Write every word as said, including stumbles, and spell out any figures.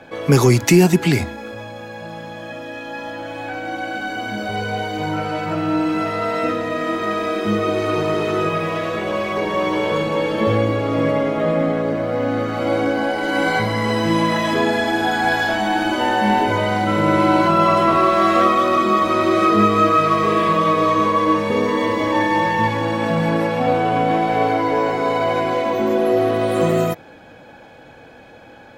Με γοητεία διπλή.